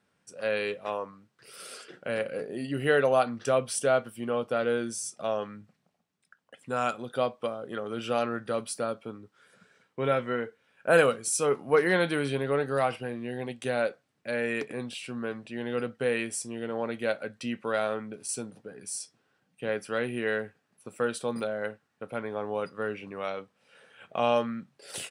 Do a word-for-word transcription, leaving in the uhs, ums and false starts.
a um, a, you hear it a lot in dubstep, if you know what that is. Um, if not, look up uh, you know, the genre dubstep and whatever. Anyways, so what you're gonna do is you're gonna go to GarageBand and you're gonna get a instrument. You're gonna go to bass and you're gonna want to get a deep round synth bass. Okay, it's right here. It's the first one there, depending on what version you have. Um,